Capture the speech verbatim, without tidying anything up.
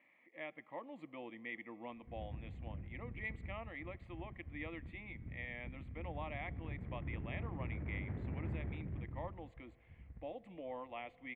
at the Cardinals' ability maybe to run the ball in this one. You know, James Conner, he likes to look at the other team, and there's been a lot of accolades about the Atlanta running game. So what does that mean for the Cardinals? Because Baltimore last week